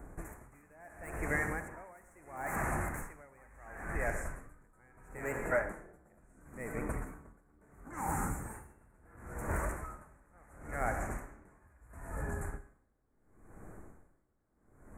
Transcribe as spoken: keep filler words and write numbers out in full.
Do that. Thank you very much. Oh, I see why. I see why we have problems. Yes. I understand. Maybe. Right. Maybe. Oh, God.